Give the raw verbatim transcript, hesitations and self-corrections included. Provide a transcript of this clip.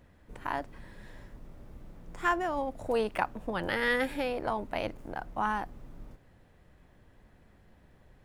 ถ้าถ้าเบลคุยกับหัวหน้าให้ลองไปแบบว่า